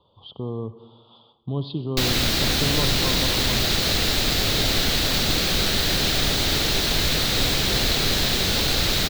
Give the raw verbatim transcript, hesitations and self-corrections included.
Parce que moi aussi, je personnellement, je parle pas trop.